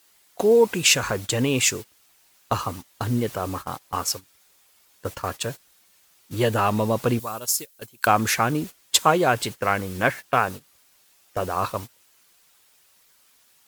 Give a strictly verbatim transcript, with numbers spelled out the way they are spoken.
कोटिशः जनेषु अहम् अन्यतमः आसम्, तथा च यदा मम परिवारस्य अधिकांशानि छायाचित्राणि नष्टानि तदाहं